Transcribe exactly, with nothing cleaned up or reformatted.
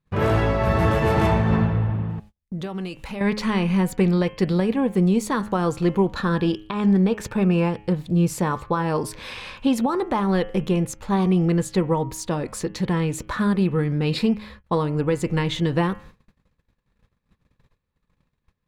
Dominic Perrottet has been elected leader of the New South Wales Liberal Party and the next Premier of New South Wales. He's won a ballot against Planning Minister Rob Stokes at today's party room meeting following the resignation of out